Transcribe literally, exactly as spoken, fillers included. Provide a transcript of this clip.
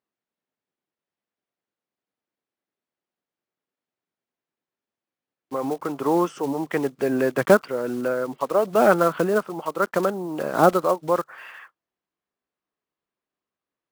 ما ممكن دروس وممكن الد الدكاترة، المحاضرات بقى إحنا خلّينا في المحاضرات كمان عدد أكبر.